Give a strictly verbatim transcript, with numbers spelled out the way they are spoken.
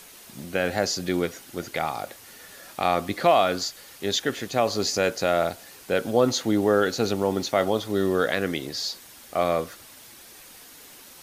that has to do with, with God. Uh, because, you know, Scripture tells us that uh, that once we were, it says in Romans five, once we were enemies of